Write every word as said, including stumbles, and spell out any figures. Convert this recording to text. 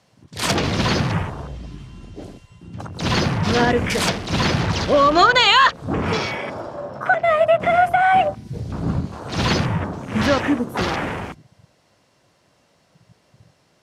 悪く思うなよ。来ないでください。俗物は